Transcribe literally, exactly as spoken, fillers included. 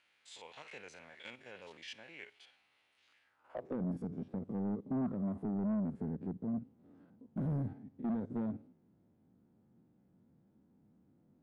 Szóval hadd kérdezem meg, ön például ismeri őt? Hát természetesen, munkánál fogva mindenféleképpen, illetve